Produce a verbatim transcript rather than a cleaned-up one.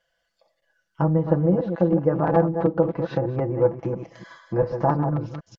A més a més que li llevaren tot el que s'havia divertit gastant en